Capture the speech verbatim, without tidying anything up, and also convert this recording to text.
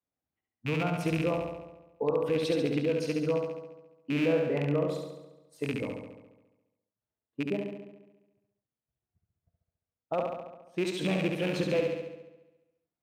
Noonan syndrome, orofacial digital syndrome, Ehlers-Danlos syndrome। ठीक है। अब सिस्ट में डिफरेंशियल टाइप